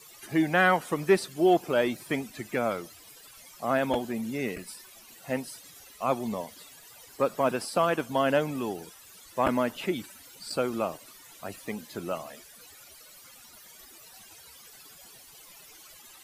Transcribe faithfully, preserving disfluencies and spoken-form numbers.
who now from this war play think to go. I am old in years, hence I will not, but by the side of mine own Lord, by my chief so loved, I think to lie.